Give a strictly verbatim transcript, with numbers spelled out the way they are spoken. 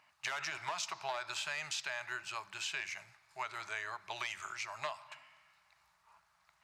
Judges must apply the same standards of decision, whether they are believers or not.